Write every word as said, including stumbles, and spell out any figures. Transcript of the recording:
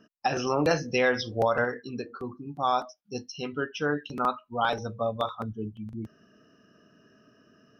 As long as there's water in the cooking pot, the temperature cannot rise above one hundred degrees.